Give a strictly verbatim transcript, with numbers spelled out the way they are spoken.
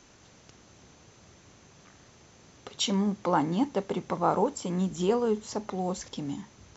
почему планета при повороте не делаются плоскими